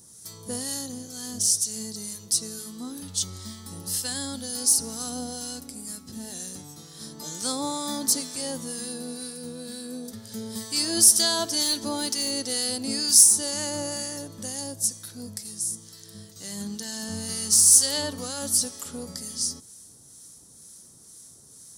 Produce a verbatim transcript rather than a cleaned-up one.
that it lasted into March and found us walking a path alone together. You stopped and pointed and you said, that's a crocus. And I said, what's a crocus?